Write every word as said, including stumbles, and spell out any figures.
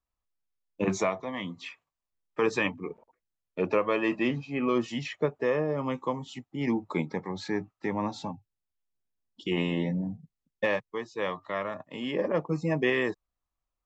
Exatamente. Por exemplo, eu trabalhei desde logística até uma e-commerce de peruca, então para você ter uma noção. Que, né? É, pois é, o cara. E era coisinha besta.